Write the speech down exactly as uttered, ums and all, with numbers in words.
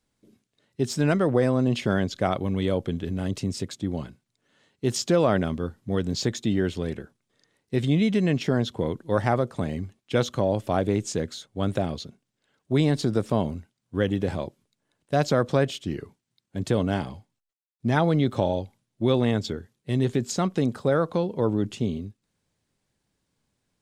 It's the number Whalen Insurance got when we opened in nineteen sixty-one. It's still our number more than sixty years later. If you need an insurance quote or have a claim, just call five eight six, one thousand. We answer the phone, ready to help. That's our pledge to you. Until now. Now when you call, we'll answer, and if it's something clerical or routine,